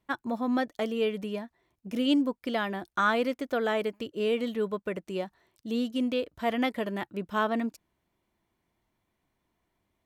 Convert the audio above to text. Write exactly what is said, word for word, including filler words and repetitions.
മുഹമ്മദ് അലി എഴുതിയ ഗ്രീൻ ബുക്കിലാണ് ആയിരത്തിതൊള്ളായിരത്തിഏഴിൽ രൂപപ്പെടുത്തിയ ലീഗിന്റെ ഭരണഘടന വിഭാവനം ചെയ്തിരിക്കുന്നത്.